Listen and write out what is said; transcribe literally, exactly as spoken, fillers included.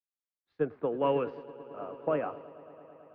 since the lowest uh, playoff.